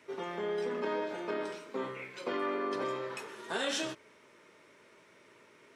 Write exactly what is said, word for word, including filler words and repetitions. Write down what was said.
Un jour